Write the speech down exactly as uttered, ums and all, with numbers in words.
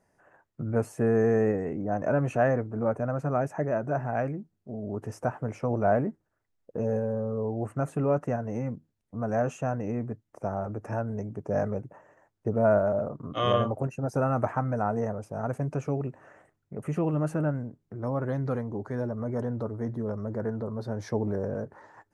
بس آه، يعني انا مش عارف دلوقتي، انا مثلا لو عايز حاجه ادائها عالي وتستحمل شغل عالي، آه، وفي نفس الوقت يعني ايه، ملهاش يعني ايه بتع... بتهنج بتعمل، تبقى يعني ما اه. اكونش مثلا انا بحمل عليها مثلا، عارف انت شغل، في شغل مثلا اللي هو الريندرنج وكده، لما اجي ريندر فيديو، لما اجي ريندر مثلا شغل